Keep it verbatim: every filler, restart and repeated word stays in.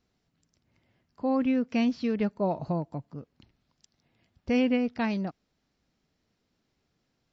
交流研修旅行報告。定例会の